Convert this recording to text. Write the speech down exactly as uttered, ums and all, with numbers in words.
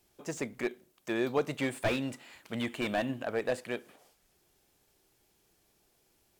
What does the group do? What did you find when you came in about this group?